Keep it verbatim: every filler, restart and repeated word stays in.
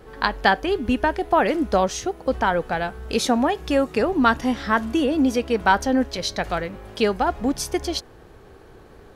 আর তাতেই বিপাকে পড়েন দর্শক ও তারকারা। এ সময় কেউ কেউ মাথায় হাত দিয়ে নিজেকে বাঁচানোর চেষ্টা করেন, কেউ বা বুঝতে চেষ্টা